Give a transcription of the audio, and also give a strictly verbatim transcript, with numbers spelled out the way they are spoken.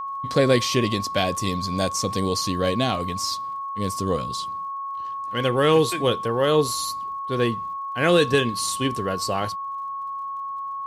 you play like shit against bad teams, and that's something we'll see right now against against the Royals. I mean, the Royals, what, the Royals, do they, I know they didn't sweep the Red Sox.